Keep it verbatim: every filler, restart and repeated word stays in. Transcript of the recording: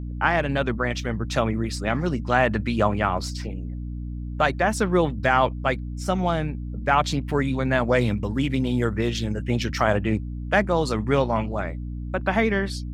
I had another branch member tell me recently, I'm really glad to be on y'all's team. Like, that's a real vouch, like someone vouching for you in that way and believing in your vision and the things you're trying to do. That goes a real long way. But the haters,